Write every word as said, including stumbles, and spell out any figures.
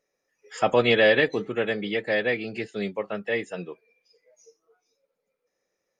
Japoniera ere kulturaren bilakaera eginkizun inportantea izan du.